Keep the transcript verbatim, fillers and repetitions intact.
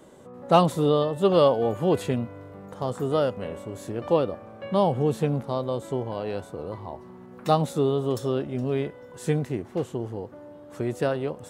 当时这个我父亲他是在美术学过的，那我父亲他的书法也写得好。当时就是因为身体不舒服，回家又